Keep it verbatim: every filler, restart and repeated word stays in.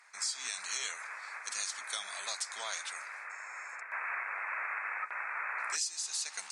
See, and here it has become a lot quieter. This is the second